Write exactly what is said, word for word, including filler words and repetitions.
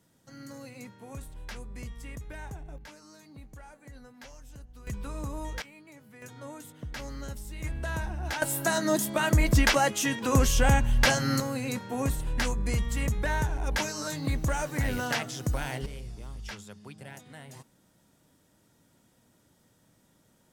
Ну и пусть любить тебя было неправильно, может уйду и не вернусь, но навсегда останусь в памяти, плачет душа. Да ну и пусть любить тебя было неправильно. А я так же болею, я хочу забыть родная.